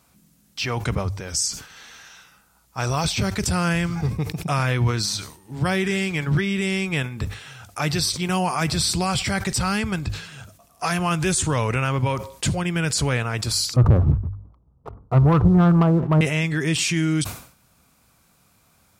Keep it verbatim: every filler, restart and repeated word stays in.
joke about this. I lost track of time. I was writing and reading, and I just, you know, I just lost track of time, and I'm on this road, and I'm about twenty minutes away, and I just... Okay. I'm working on my, my anger issues.